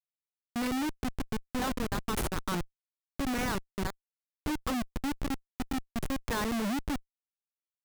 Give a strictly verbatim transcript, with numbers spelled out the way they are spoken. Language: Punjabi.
ਮੈਨੂੰ ਬੜਾ ਬੜਾ ਹਾਸਾ ਆਇਆ ਤੇ ਮੈਂ ਆਖਿਆ, ਤੂੰ ਅੰਗਰੇਜ਼ੀ ਨਾਲ ਨਹੀਂ